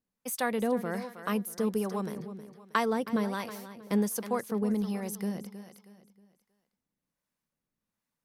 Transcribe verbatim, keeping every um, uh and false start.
I started over, I'd still be a woman. I like my life, and the support for women here is good.